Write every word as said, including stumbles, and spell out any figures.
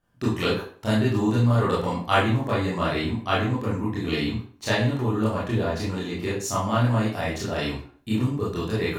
തുഗ്ലക്ക് തന്റെ ദൂതന്മാരോടൊപ്പം അടിമപ്പയ്യന്മാരെയും അടിമപ്പെൺകുട്ടികളെയും ചൈന പോലുള്ള മറ്റു രാജ്യങ്ങളിലേക്ക് സമ്മാനമായി അയച്ചതായും ഇബ്ൻ ബത്തൂത്ത രേഖപ്പെടുത്തുന്നു.